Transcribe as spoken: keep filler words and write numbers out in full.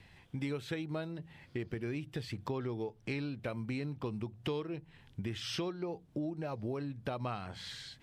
Diego Seyman, eh, periodista, psicólogo, él también conductor de Solo una vuelta más.